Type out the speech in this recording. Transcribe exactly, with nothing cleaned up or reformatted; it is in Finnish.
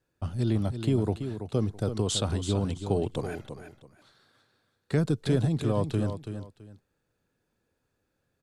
Elina Kiuru, toimittaja tuossa Jouni Koutonen. Käytettyjen henkilöautojen